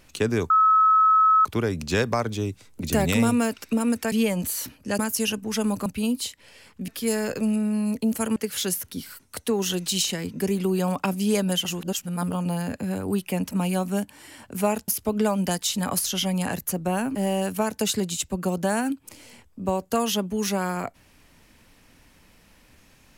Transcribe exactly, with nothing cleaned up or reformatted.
Kiedy, o której, gdzie bardziej, gdzie tak, mniej? Tak, mamy, mamy tak więc informacje, że burze mogą pić. Wielkie um, informacje tych wszystkich, którzy dzisiaj grillują, a wiemy, że już mamy weekend majowy. Warto spoglądać na ostrzeżenia R C B. E, warto śledzić pogodę, bo to, że burza